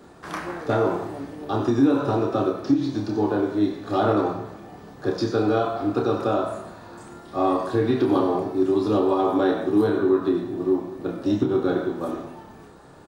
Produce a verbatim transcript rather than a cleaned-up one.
తను అంత ఇదిగా తను తాను తీర్చిదిద్దుకోవడానికి కారణం ఖచ్చితంగా అంతకంత క్రెడిట్ మనం ఈ రోజున అమ్మాయి గురువు అయినటువంటి గురువు దీపిక గారికి ఇవ్వాలి.